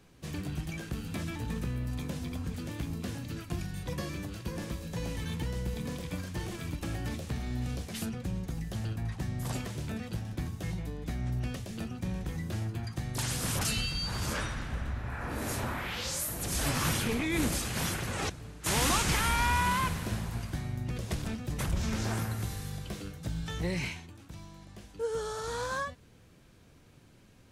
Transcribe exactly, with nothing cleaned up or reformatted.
ええ。うわ